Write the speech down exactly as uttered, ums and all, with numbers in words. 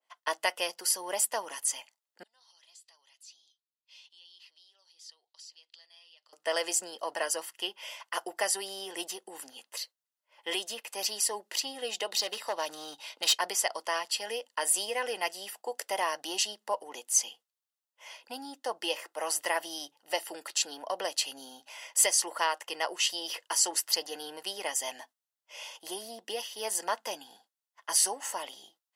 A také tu jsou restaurace. Mnoho restaurací. Jejich výlohy jsou osvětlené jako televizní obrazovky a ukazují lidi uvnitř. Lidi, kteří jsou příliš dobře vychovaní, než aby se otáčeli a zírali na dívku, která běží po ulici. Není to běh pro zdraví ve funkčním oblečení, se sluchátky na uších a soustředěným výrazem. Její běh je zmatený a zoufalý